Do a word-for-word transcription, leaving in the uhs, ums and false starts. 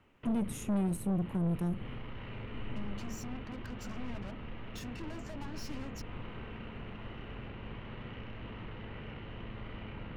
Ne düşünüyorsun bu konuda? Kesinlikle katılıyorum. Çünkü mesela şeye